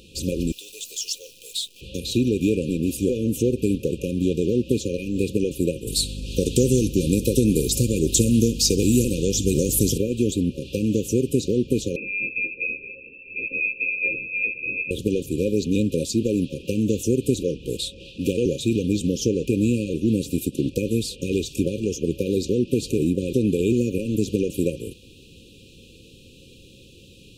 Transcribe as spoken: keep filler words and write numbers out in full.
las magnitudes de sus golpes. Así le dieron inicio a un fuerte intercambio de golpes a grandes velocidades. Por todo el planeta donde estaba luchando, se veían a dos veloces rayos impactando fuertes golpes a las velocidades mientras iba impactando fuertes golpes. Garou así lo mismo, solo tenía algunas dificultades al esquivar los brutales golpes que iba donde él a grandes velocidades.